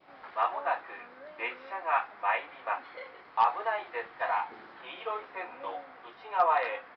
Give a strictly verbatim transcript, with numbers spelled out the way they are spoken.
まもなく列車が参ります。危ないですから黄色い線の内側へ